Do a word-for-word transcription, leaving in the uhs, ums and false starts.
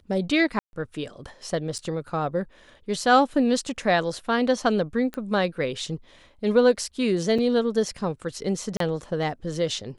"My dear Copperfield," said Mister Micawber, "yourself and Mister Traddles find us on the brink of migration, and will excuse any little discomforts incidental to that position.